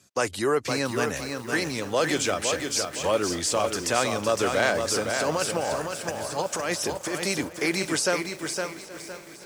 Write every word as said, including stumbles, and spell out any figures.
Like European like linen, European premium linen, luggage premium options, luggage buttery soft buttery Italian soft leather Italian bags, leather and bags, so much more. So much more. And it's all priced at fifty to eighty percent